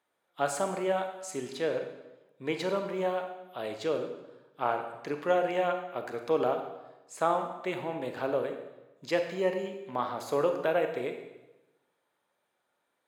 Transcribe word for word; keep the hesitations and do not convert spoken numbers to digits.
ᱟᱥᱟᱢ ᱨᱮᱭᱟᱜ ᱥᱤᱞᱪᱚᱨ, ᱢᱤᱡᱳᱨᱟᱢ ᱨᱮᱭᱟᱜ ᱟᱭᱡᱚᱞ ᱟᱨ ᱛᱨᱤᱯᱩᱨᱟ ᱨᱮᱭᱟᱜ ᱟᱜᱨᱚᱛᱚᱞᱟ ᱥᱟᱶ ᱛᱮᱦᱚᱸ ᱢᱮᱜᱷᱟᱞᱚᱭ ᱡᱟᱹᱛᱤᱭᱟᱹᱨᱤ ᱢᱟᱦᱟᱥᱚᱲᱚᱠ ᱫᱟᱨᱟᱭᱛᱮ